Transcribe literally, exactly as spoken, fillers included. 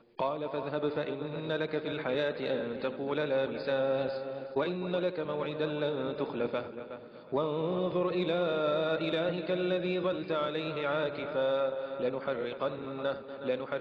قال فاذهب فإن لك في الحياة أن تقول لا مساس وإن لك موعدا لن تخلفه وانظر إلى إلهك الذي ظلت عليه عاكفا لنحرقنه, لنحرقنه